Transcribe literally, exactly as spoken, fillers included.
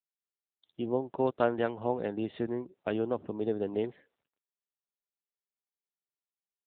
Evon Kow, Tang Liang Hong, and Lee Siew. Are you not familiar with the names?